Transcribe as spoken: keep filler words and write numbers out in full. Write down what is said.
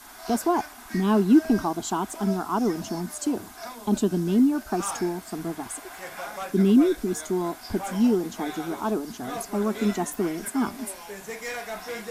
Guess what? Now you can call the shots on your auto insurance too. Enter the Name Your Price tool from Progressive. The Name Your Price tool puts you in charge of your auto insurance by working just the way it sounds.